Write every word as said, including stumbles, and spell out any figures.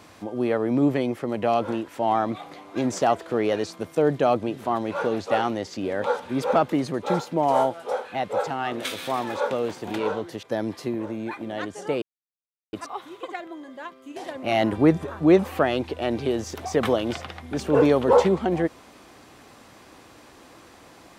We are removing from a dog meat farm in South Korea. This is the third dog meat farm we closed down this year. These puppies were too small at the time that the farm was closed to be able to ship them to the United States. And with, with Frank and his siblings, this will be over two hundred